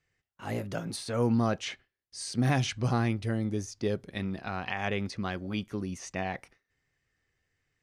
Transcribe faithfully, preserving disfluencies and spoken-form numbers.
I have done so much smash buying during this dip and uh, adding to my weekly stack.